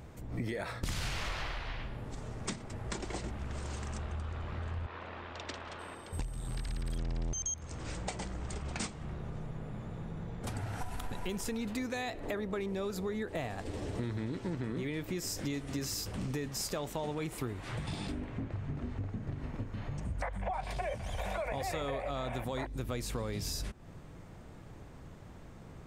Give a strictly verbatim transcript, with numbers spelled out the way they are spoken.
Yeah. The instant you do that, everybody knows where you're at. Mm-hmm, mm-hmm. Even if you, you just did stealth all the way through. Also, uh, the, vo the Viceroys